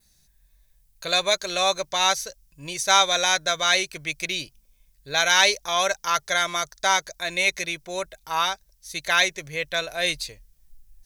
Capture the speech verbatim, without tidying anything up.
क्लबक लगपास निसाँवला दबाइक बिकरी, लड़ाइ आओर आक्रामकताक अनेक रिपोट आ सिकाइति भेटल अछि।